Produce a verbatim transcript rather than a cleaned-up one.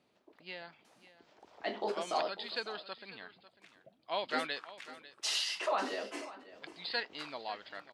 Yeah. Yeah. And all the um, solid. I thought you said there was stuff in here. Oh, found it. Oh, found it. Come on, Joe. Come on, Joe. You said in the lava trap.